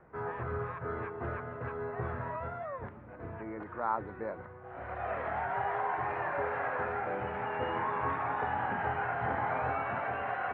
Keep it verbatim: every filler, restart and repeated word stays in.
Singing the crowds are better.